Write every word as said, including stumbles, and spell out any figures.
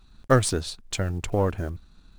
Ursus turned toward him.